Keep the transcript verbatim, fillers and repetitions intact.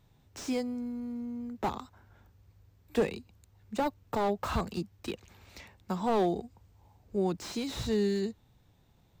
尖吧，对，比较高亢一点。然后我其实